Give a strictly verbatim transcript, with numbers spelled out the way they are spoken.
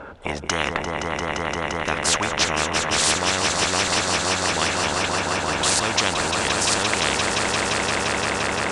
is dead. That sweet child who smiled like a so gentle and so gay.